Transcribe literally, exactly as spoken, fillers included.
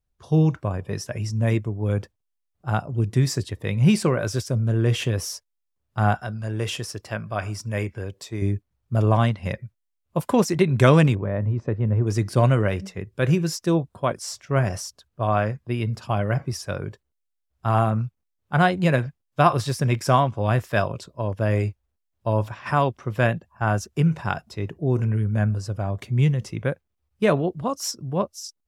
appalled by this, that his neighbor would uh, would do such a thing. He saw it as just a malicious, uh, a malicious attempt by his neighbor to malign him. Of course, it didn't go anywhere, and he said, you know, he was exonerated, but he was still quite stressed by the entire episode. Um, and I, you know, that was just an example I felt of a of how Prevent has impacted ordinary members of our community. But yeah, what, what's what's